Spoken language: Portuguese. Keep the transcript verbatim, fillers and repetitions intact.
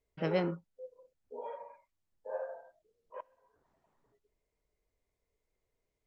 Tá vendo?